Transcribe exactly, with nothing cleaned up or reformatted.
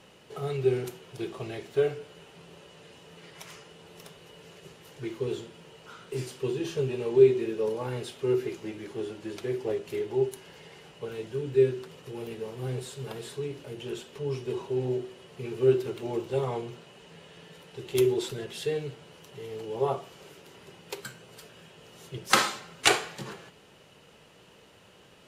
under the connector, because it's positioned in a way that it aligns perfectly because of this backlight cable. When I do that, when it aligns nicely, I just push the whole inverter board down, the cable snaps in, and voila! It's